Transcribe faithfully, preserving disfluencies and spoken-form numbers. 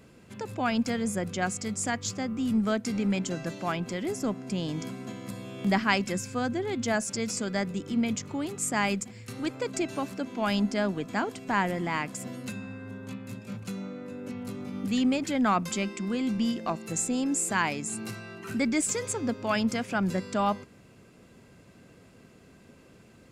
The pointer is adjusted such that the inverted image of the pointer is obtained. The height is further adjusted so that the image coincides with the tip of the pointer without parallax. The image and object will be of the same size. The distance of the pointer from the top